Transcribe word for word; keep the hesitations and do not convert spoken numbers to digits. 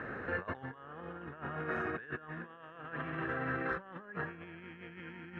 ואומר לה בדמייך חיי